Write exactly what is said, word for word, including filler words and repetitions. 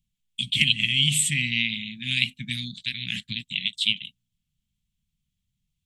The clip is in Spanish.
y que le dice, nada, este te va a gustar más porque tiene chile.